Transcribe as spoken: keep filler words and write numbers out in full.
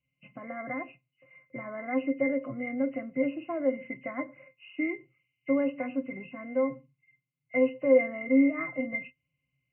palabras, la verdad sí te recomiendo que empieces a verificar si tú estás utilizando este debería en